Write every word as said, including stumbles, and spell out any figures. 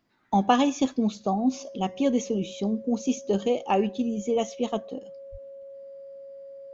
En pareille circonstance, la pire des solutions consisterait à utiliser l'aspirateur.